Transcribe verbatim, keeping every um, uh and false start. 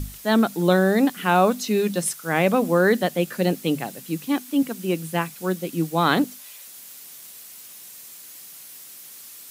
them learn how to describe a word that they couldn't think of. If you can't think of the exact word that you want,